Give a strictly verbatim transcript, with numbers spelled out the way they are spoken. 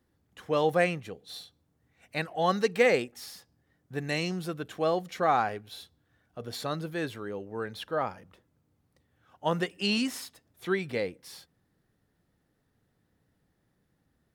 twelve angels, and on the gates the names of the twelve tribes of the sons of Israel were inscribed. On the east, three gates.